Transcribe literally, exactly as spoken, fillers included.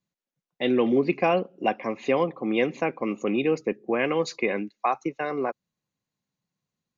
En lo musical, la canción comienza con sonidos de cuernos que enfatizan la